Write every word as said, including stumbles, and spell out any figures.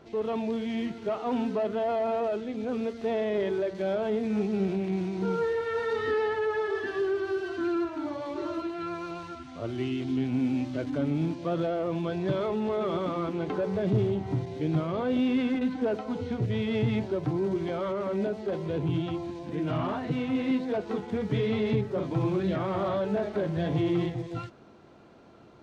रमुई का अंबरा लिंगन ते लगाइन अली मिन तकन पर मञामान कदहीं बिनाई का कुछ भी कबूलियान कदहीं बिनाई का कुछ भी कबूलियान कदहीं